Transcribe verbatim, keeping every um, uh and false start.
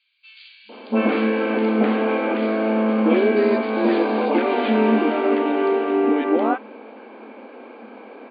Wait, what?